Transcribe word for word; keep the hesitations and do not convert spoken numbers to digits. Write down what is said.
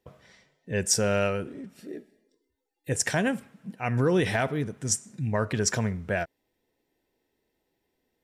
It's uh, it's kind of, I'm really happy that this market is coming back.